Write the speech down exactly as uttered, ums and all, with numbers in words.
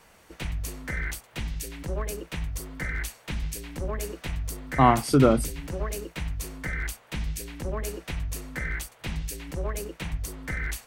啊，是的。